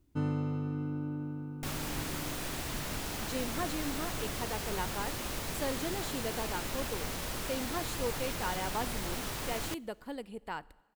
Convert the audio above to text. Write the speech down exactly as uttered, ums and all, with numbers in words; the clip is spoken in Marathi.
जेव्हा जेव्हा एखादा कलाकार सर्जनशीलता दाखवतो तेव्हा श्रोते टाळ्या वाजवून त्याची दखल घेतात.